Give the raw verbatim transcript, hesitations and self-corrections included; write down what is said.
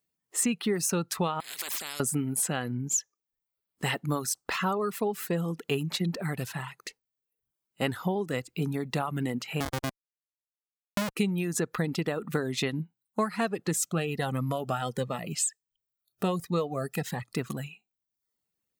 Seek your Sautoir of a thousand suns, that most powerful filled ancient artifact, and hold it in your dominant hand. You can use a printed out version or have it displayed on a mobile device. Both will work effectively.